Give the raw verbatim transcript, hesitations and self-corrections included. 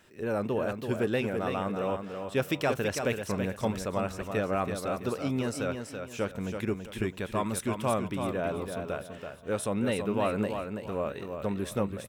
redan då ett huvud längre än alla andra. Och, så jag fick alltid respekt, respekt från mina kompisar, man respekterade varandra. Så det var ingen som försökte med grupptryck att ja, men skulle du ta en bira eller så där. Och jag sa nej, då var det nej. Det var, de lyssnade på mig.